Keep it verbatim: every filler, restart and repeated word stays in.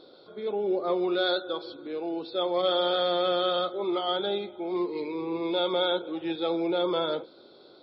تصبروا أو لا تصبروا سواء عليكم إنما تجزون ما